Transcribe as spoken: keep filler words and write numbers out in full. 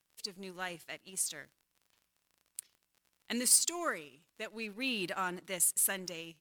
of new life at Easter. And the story that we read on this Sunday